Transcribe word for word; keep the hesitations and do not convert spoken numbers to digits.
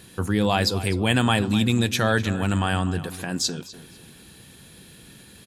realize, okay, when am I leading the charge and when am I on the defensive?